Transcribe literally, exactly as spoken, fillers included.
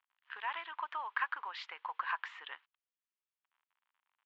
振られることを覚悟して告白する。